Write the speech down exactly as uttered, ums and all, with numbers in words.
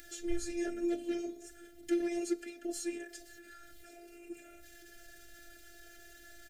This museum in the Louvre, billions of people see it.